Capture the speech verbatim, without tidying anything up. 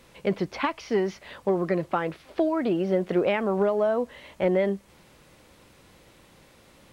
into Texas, where we're going to find forties, and through Amarillo, and then